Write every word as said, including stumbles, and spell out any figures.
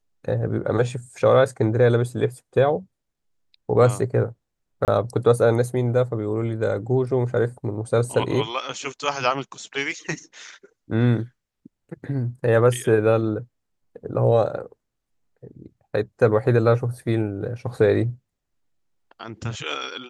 آه، بيبقى ماشي في شوارع اسكندرية لابس اللبس بتاعه وبس اه كده. فكنت بسأل الناس مين ده، فبيقولوا لي ده جوجو مش عارف من مسلسل و- ايه. والله شفت واحد عامل كوسبلاي دي. امم هي بس ده ال- اللي هو الحتة الوحيدة اللي أنا شفت فيه الشخصية دي. انت شو